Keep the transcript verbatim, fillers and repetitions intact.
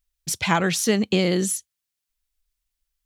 Patterson is